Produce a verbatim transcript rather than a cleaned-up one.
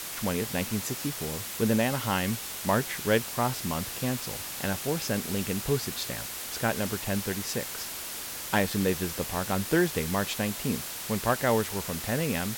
twentieth, nineteen sixty-four, with an Anaheim March Red Cross Month cancel and a four cent Lincoln postage stamp. Scott number ten thirty-six. I assume they visit the park on Thursday, March nineteenth, when park hours were from ten a.m.